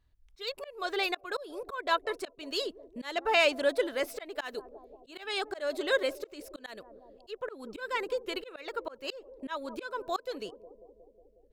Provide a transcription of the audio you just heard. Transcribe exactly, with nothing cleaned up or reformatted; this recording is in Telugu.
ట్రీట్మెంట్ మొదలైనప్పుడు ఇంకో డాక్టర్ చెప్పింది నలభై ఐదు రోజులు రెస్ట్ అని కాదు. ఇరవై ఒక్క రోజులు రెస్ట్ తీసుకున్నాను. ఇప్పుడు ఉద్యోగానికి తిరిగి వెళ్ళకపోతే నా ఉద్యోగం పోతుంది.